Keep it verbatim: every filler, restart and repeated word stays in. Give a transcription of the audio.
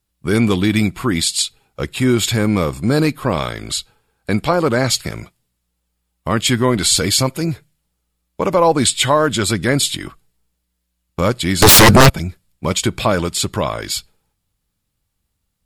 Then the leading priests accused him of many crimes, and Pilate asked him, "Aren't you going to say something? What about all these charges against you?" But Jesus said nothing, much to Pilate's surprise.